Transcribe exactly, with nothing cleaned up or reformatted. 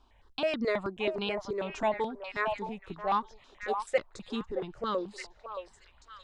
Abe never gave Nancy no trouble after he could walk, except to keep him in clothes.